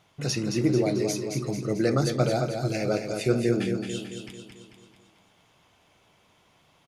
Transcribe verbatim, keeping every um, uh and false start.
individuales y con problemas para la evaluación de unos.